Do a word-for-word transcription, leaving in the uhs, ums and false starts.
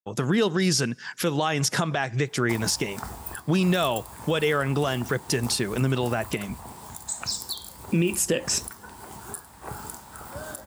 the real reason for the Lions' comeback victory in this game. We know what Aaron Glenn ripped into in the middle of that game. Meat sticks.